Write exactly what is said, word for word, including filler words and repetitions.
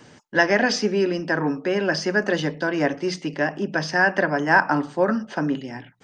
La Guerra Civil interrompé la seva trajectòria artística i passà a treballar al forn familiar.